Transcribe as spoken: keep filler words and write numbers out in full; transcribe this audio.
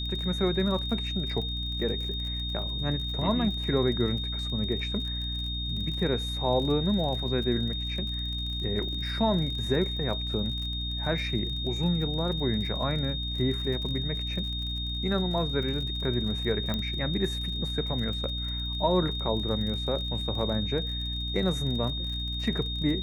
buradaki mesela ödemeyi atmak için de çok gerekli. Ya yani tamamen Hı-hı. kilo ve görüntü kısmını geçtim. Bir kere sağlığını muhafaza edebilmek için e, şu an zevkle yaptığın her şeyi uzun yıllar boyunca aynı keyifle yapabilmek için inanılmaz derecede dikkat edilmesi gereken bir şey. Yani birisi fitness yapamıyorsa, ağırlık kaldıramıyorsa Mustafa bence en azından çıkıp bir